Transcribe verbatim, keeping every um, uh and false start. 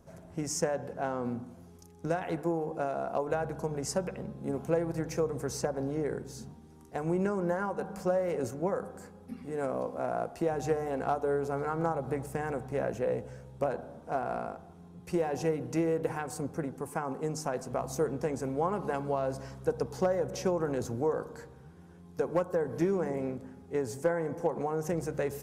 He said, um, "La'ibu awladukum li sab'in." You know, play with your children for seven years. And we know now that play is work. You know, uh, Piaget and others. I mean, I'm not a big fan of Piaget, but uh, Piaget did have some pretty profound insights about certain things. And one of them was that the play of children is work. That what they're doing is very important. One of the things that they